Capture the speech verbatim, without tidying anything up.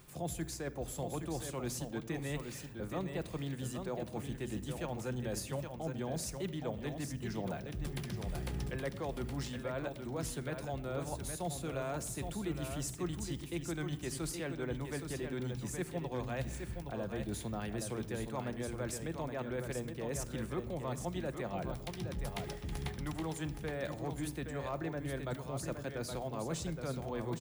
Franc succès pour son Franc retour sur le site de Téné. vingt-quatre mille visiteurs ont profité des différentes animations, ambiances et bilans dès le début du journal. L'accord de Bougival doit se mettre en œuvre. Sans cela, c'est tout l'édifice politique, économique et social de la Nouvelle-Calédonie qui s'effondrerait. À la veille de son arrivée sur le territoire, Manuel Valls met en garde le F L N K S qu'il veut convaincre en bilatéral. Nous voulons une paix robuste et durable. Emmanuel Macron s'apprête à se rendre à Washington pour évoquer